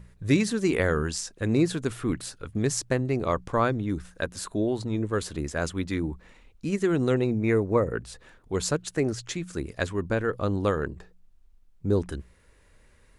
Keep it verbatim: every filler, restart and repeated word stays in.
These are the errors and these are the fruits of misspending our prime youth at the schools and universities as we do, either in learning mere words, or such things chiefly as were better unlearned. Milton.